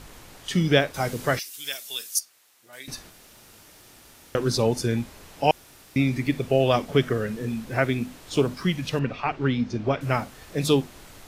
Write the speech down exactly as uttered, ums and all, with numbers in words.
to that type of pressure, to that blitz, right? That results in all needing to get the ball out quicker and, and having sort of predetermined hot reads and whatnot. And so